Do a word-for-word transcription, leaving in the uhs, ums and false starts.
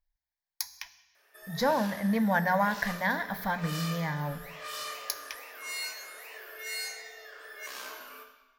John nĩ mwana wa kana famĩlĩ-inĩ yao.